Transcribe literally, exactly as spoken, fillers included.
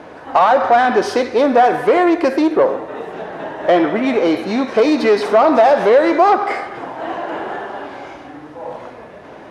I plan to sit in that very cathedral and read a few pages from that very book.